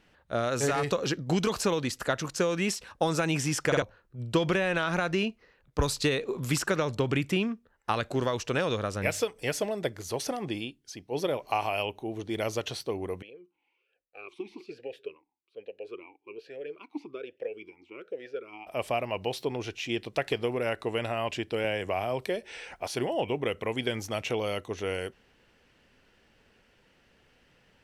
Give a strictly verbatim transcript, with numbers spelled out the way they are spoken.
uh, za to, že Goodrow chcel odísť, Tkačuk chcel odísť, on za nich získal dobré náhrady, proste vyskladal dobrý tím, ale kurva už to neodohrá za nich. Ja som, ja som len tak zo srandy si pozrel á há elku, vždy raz za čas to urobím, a v súvislosti s Bostonom som to pozeral, lebo si hovorím, ako sa darí Providence, že ako vyzerá farma Bostonu, že či je to také dobré ako v en há el, či to je aj v á há elke. A si hovorím, no dobré, Providence na čele, akože